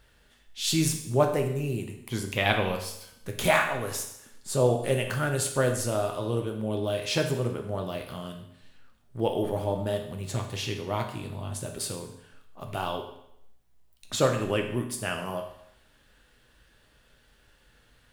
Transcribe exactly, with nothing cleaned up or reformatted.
She's what they need. She's the catalyst. The catalyst. So, and it kind of spreads uh, a little bit more light, sheds a little bit more light on what Overhaul meant when he talked to Shigaraki in the last episode about starting to lay roots down.